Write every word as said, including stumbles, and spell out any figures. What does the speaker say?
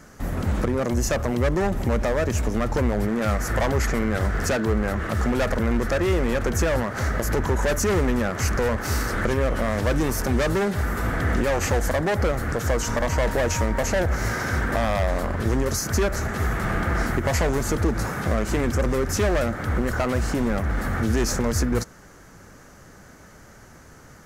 Примерно в две тысячи десятом году мой товарищ познакомил меня с промышленными тяговыми аккумуляторными батареями. И эта тема настолько ухватила меня, что примерно в две тысячи одиннадцатом году я ушел с работы, достаточно хорошо оплачиваемый, пошел э, в университет и пошел в институт химии твердого тела и механохимия здесь, в Новосибирске.